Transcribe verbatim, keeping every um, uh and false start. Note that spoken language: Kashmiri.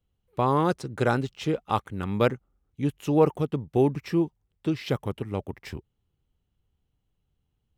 پانژھ گرَٛنٛد چھِ اَکھ نَمبر یُس ژور کھۄتہٕ بۆڈ چھُ تہٕ شے کھۄتہٕ لۄکُٹ چھُ۔